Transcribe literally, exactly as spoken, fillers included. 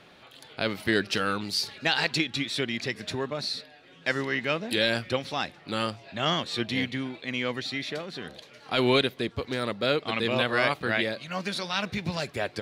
I have a fear of germs. Now, do, do, so do you take the tour bus everywhere you go there? Yeah. Don't fly? No. No. So do yeah. you do any overseas shows? Or I would if they put me on a boat, but on they've boat, never right, offered right. yet. You know, there's a lot of people like that, though.